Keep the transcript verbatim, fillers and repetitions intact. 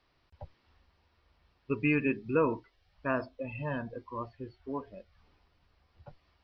The bearded bloke passed a hand across his forehead.